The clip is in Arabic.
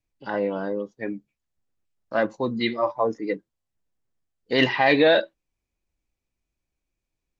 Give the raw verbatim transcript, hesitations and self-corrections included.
ايوه ايوه فهمت. طيب خد دي بقى وحاول كده. ايه الحاجة